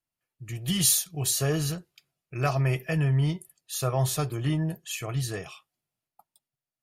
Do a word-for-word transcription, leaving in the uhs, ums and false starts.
Du dix au seize, l'armée ennemie s'avança de l'Inn sur l'Isère.